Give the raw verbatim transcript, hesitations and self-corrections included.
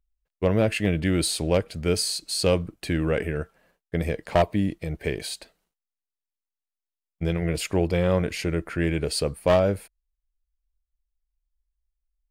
What I'm actually going to do is select this sub two right here. I'm going to hit copy and paste. And then I'm going to scroll down. It should have created a sub five.